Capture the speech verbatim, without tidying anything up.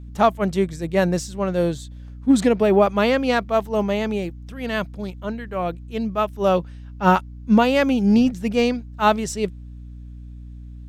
tough one, too, because, again, this is one of those who's going to play what. Miami at Buffalo. Miami a three and a half point underdog in Buffalo. Uh, Miami needs the game. Obviously, if